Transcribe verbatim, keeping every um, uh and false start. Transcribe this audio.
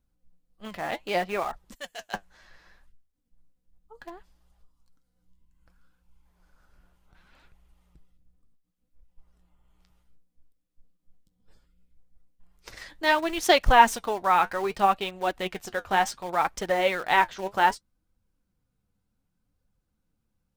Okay, yeah, you are. Okay. Now, when you say classical rock, are we talking what they consider classical rock today or actual class?